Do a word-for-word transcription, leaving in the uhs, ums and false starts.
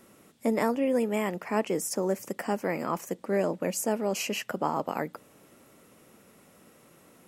An elderly man crouches to lift the covering off the grill where several shish kebab are